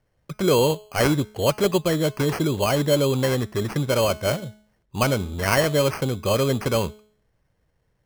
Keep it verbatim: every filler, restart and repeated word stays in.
లో ఐదు కోట్లకు పైగా కేసులు వాయిదాలో ఉన్నాయని తెలిసిన తర్వాత మనం న్యాయ వ్యవస్థను గౌరవించడం